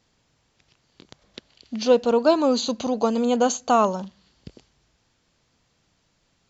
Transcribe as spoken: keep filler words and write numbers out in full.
джой поругай мою супругу она меня достала